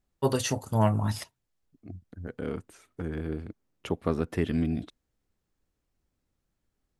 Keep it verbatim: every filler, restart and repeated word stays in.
O da çok normal. Evet. Ee, çok fazla terimin